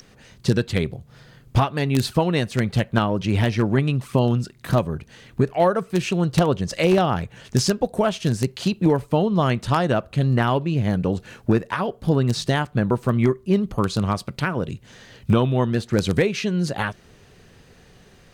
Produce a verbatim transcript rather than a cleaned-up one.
to the table. Popmenu's phone answering technology has your ringing phones covered. With artificial intelligence, A I, the simple questions that keep your phone line tied up can now be handled without pulling a staff member from your in-person hospitality. No more missed reservations. At